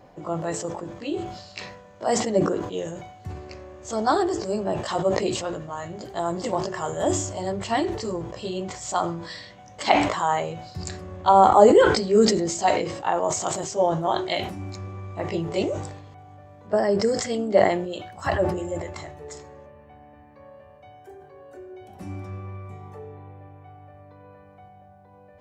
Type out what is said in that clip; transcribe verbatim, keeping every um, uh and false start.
gone by so quickly, but it's been a good year. So now I'm just doing my cover page for the month. I'm using watercolors and I'm trying to paint some cacti. Uh, I'll leave it up to you to decide if I was successful or not at my painting, but I do think that I made quite a brilliant attempt.